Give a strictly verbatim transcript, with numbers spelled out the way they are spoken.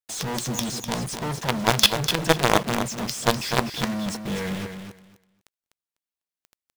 Sources responsible for much of the development of central Kingsbury.